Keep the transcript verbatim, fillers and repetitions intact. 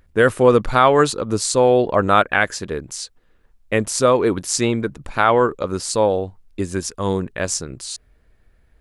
Therefore, the powers of the soul are not accidents, and so it would seem that the power of the soul is its own essence.